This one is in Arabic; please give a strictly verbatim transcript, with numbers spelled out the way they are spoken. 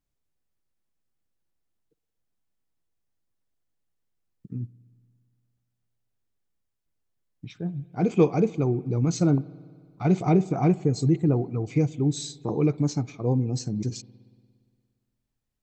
إمم. مش فاهم. عارف لو عارف لو لو مثلًا عارف عارف عارف يا صديقي لو لو فيها فلوس، فاقول لك مثلًا حرامي مثلًا